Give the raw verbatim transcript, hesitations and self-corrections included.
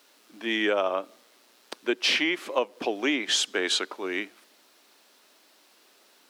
the, uh, the chief of police, basically,